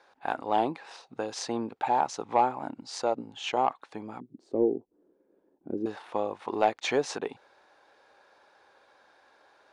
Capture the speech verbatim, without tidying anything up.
At length there seemed to pass a violent, sudden shock through my soul, as if of electricity.